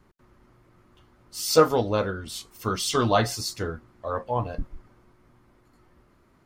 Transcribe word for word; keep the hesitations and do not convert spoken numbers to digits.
Several letters for Sir Leicester are upon it.